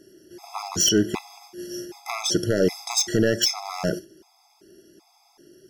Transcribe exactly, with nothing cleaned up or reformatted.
Circuit. Supply disconnection.